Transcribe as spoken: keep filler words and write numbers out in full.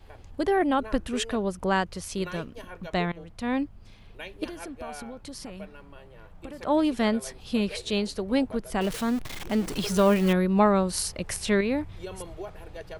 Whether or not Petrushka was glad to see the Baron return, it is impossible to say. But at all events, he exchanged a wink with Selifan, and his ordinary morose exterior